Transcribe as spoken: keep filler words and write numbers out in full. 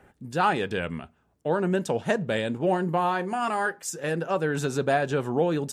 Diadem, ornamental headband worn by monarchs and others as a badge of royalty